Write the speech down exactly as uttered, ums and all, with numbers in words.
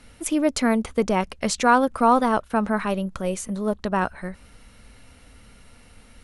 As he returned to the deck, Estrella crawled out from her hiding place and looked about her.